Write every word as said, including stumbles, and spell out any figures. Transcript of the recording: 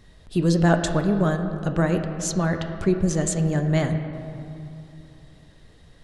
He was about twenty-one, a bright, smart, prepossessing young man.